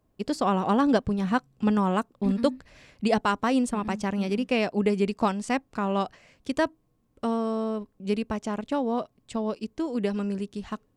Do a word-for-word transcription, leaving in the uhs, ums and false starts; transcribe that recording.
itu seolah-olah nggak punya hak menolak mm-hmm. untuk diapa-apain sama mm-hmm. pacarnya. Jadi kayak udah jadi konsep kalau kita uh, jadi pacar cowok, cowok itu udah memiliki hak